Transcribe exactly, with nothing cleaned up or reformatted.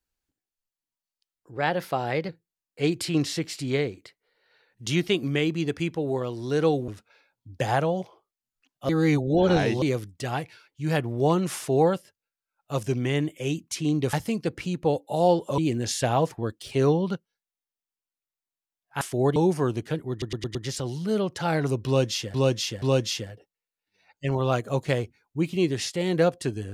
Ratified eighteen sixty-eight. Do you think maybe the people were a little battle? What a of die. You had one fourth of the men eighteen to. I think the people all in the South were killed. forty over the country. We're, we're just a little tired of the bloodshed, bloodshed, bloodshed, and we're like, okay, we can either stand up to this.